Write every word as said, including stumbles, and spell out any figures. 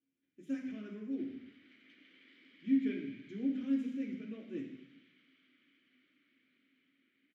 It's that kind of a rule. You can do all kinds of things, but not this.